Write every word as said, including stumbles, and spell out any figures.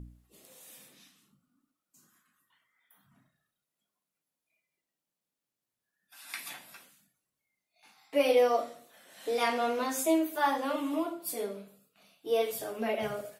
Pero la mamá se enfadó mucho y el sombrero